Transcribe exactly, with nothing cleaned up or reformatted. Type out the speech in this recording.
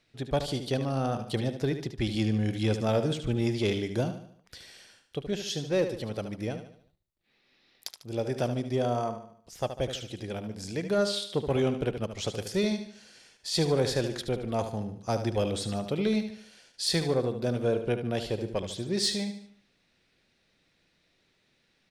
ότι υπάρχει και, ένα, και μια τρίτη πηγή δημιουργίας narratives που είναι η ίδια η Λίγκα, το οποίο συνδέεται και με τα media. Δηλαδή τα media θα παίξουν και τη γραμμή της Λίγκας, το προϊόν πρέπει να προστατευτεί, σίγουρα οι Celtics πρέπει να έχουν αντίπαλο στην Ανατολή, σίγουρα το Denver πρέπει να έχει αντίπαλο στη Δύση.